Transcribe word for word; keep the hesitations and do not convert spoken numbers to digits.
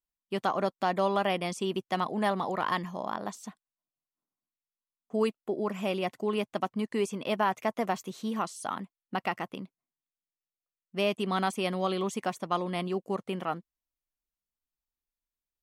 jota odottaa dollareiden siivittämä unelmaura N H L:ssä. Huippu-urheilijat kuljettavat nykyisin eväät kätevästi hihassaan, mä käkätin. Veeti manasi ja nuoli lusikasta valuneen jukurtin rant.